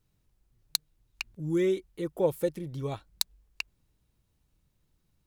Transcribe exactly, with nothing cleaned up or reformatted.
Uwei ekɔ fɛtri diwa.